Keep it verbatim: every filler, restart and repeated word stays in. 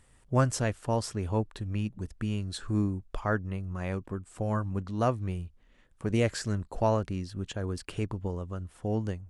Once I falsely hoped to meet with beings who, pardoning my outward form, would love me for the excellent qualities which I was capable of unfolding.